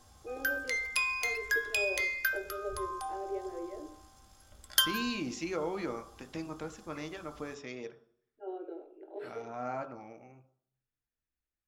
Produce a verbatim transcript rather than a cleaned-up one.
No sé si has escuchado algunas veces a Ariana Díaz. Sí, sí, obvio. ¿Te, te encontraste con ella? No puede ser. No, no, no. Ah, no.